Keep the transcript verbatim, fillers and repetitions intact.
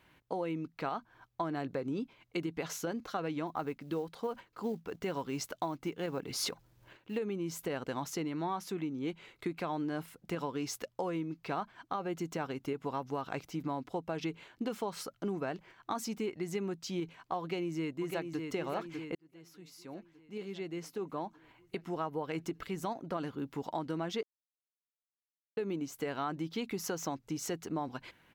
O M K en Albanie et des personnes travaillant avec d'autres groupes terroristes anti-révolution. Le ministère des Renseignements a souligné que quarante-neuf terroristes O M K avaient été arrêtés pour avoir activement propagé de fausses nouvelles, incité les émeutiers à organiser des actes de terreur et de destruction, diriger des slogans et pour avoir été présents dans les rues pour endommager. Le ministère a indiqué que soixante-dix-sept membres